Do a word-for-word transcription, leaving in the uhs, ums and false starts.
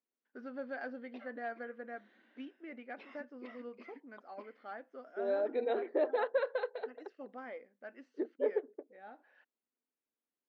Also, we we also wirklich, wenn der wenn wenn der Beat mir die ganze Zeit so so so so Zucken ins Auge treibt, so, Ja, äh, genau. dann ist vorbei. Dann ist zu viel, ja?